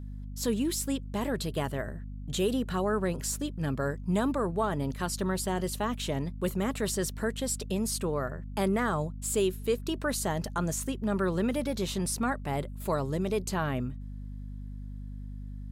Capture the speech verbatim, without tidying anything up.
so you sleep better together. J D Power ranks Sleep Number number one in customer satisfaction with mattresses purchased in-store. And now, save fifty percent on the Sleep Number Limited Edition Smart Bed for a limited time.